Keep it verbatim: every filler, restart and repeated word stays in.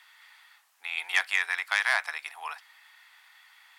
Niin, ja kierteli kai räätälikin huolet.